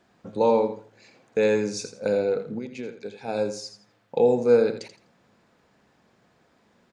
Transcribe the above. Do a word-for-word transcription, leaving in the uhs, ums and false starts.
blog, there's a widget that has all the